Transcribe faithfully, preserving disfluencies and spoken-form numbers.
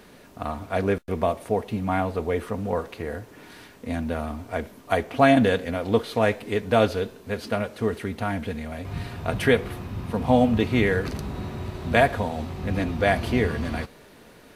Uh, I live about fourteen miles away from work here, and uh, I I planned it, and it looks like it does it. It's done it two or three times anyway. A trip from home to here, back home, and then back here, and then I